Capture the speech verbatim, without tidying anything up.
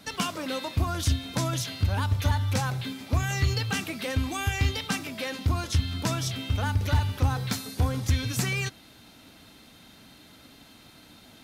The bobbing over, push, push, clap, clap, clap. Wind it back again, wind it back again. Push, push, clap, clap, clap. Point to the ceiling.